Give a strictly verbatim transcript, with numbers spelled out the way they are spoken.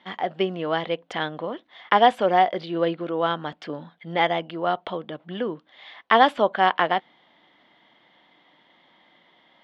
thĩinĩ wa rectangle, agacora riũa igũrũ wa matu na rangi wa powder blue, agacoka aga